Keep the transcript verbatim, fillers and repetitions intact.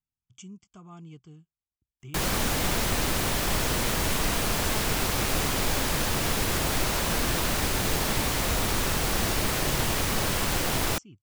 चिन्तितवान् यत् ते आसीत्।